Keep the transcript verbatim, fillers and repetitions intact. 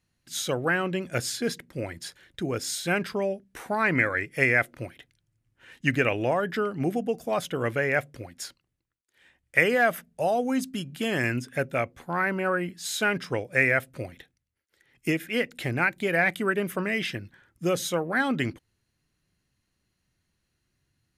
surrounding assist points to a central primary A F point. You get a larger, movable cluster of A F points. A F always begins at the primary central A F point. If it cannot get accurate information, the surrounding